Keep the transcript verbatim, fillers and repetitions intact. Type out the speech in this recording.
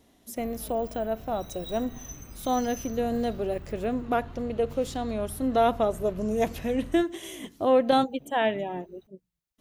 Seni sol tarafa atarım. Sonra fili önüne bırakırım. Baktım bir de koşamıyorsun, daha fazla bunu yaparım. Oradan biter yani.